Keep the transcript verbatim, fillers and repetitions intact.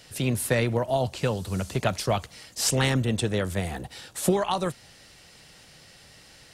Fee and Faye were all killed when a pickup truck slammed into their van. Four other